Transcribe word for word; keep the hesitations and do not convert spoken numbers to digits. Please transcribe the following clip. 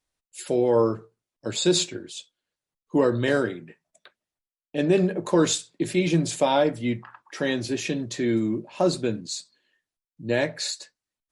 for our sisters who are married. And then, of course, Ephesians five, you transition to husbands next.